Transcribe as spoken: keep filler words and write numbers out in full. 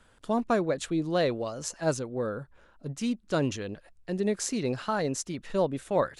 The swamp by which we lay was, as it were, a deep dungeon, and an exceeding high and steep hill before it,